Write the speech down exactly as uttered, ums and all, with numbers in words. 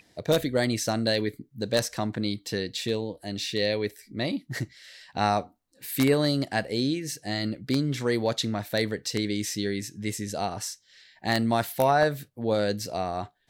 a perfect rainy Sunday with the best company to chill and share with me. uh, feeling at ease and binge rewatching my favorite T V series, This Is Us. And my five words are